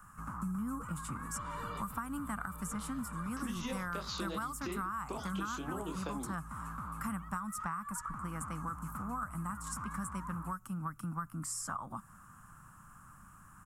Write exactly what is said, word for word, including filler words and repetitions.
new issues. We're finding that our physicians really, their, their wells are dry. They're not really able to kind of bounce back as quickly as they were before, and that's just because they've been working, working, working so